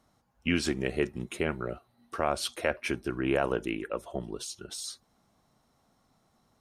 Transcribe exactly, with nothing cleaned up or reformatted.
Using a hidden camera, Pross captured the reality of homelessness.